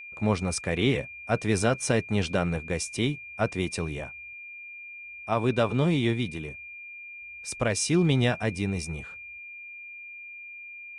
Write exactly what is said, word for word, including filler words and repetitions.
как можно скорее отвязаться от нежданных гостей, ответил я. А вы давно ее видели? Спросил меня один из них.